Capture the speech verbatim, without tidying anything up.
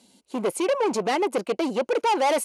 இந்த சிடுமூஞ்சி மேனேஜர் கிட்ட எப்படித்தான் வேலை